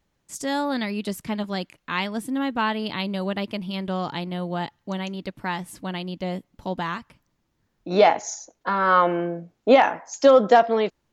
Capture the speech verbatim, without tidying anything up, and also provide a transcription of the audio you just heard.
still? And are you just kind of like, I listen to my body. I know what I can handle. I know what, when I need to press, when I need to pull back. Yes. Um, yeah, still definitely